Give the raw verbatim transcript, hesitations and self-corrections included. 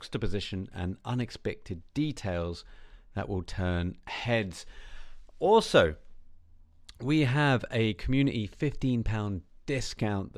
juxtaposition and unexpected details that will turn heads. Also, we have a community fifteen pound discount